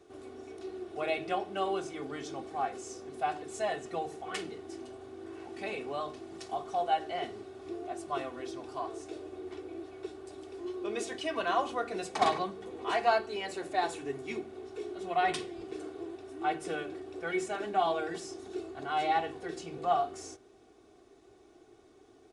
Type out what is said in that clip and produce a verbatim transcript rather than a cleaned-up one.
What I don't know is the original price. In fact, it says, go find it. Okay, well, I'll call that N. That's my original cost. But Mister Kim, when I was working this problem, I got the answer faster than you. That's what I did. I took thirty-seven dollars and I added thirteen bucks.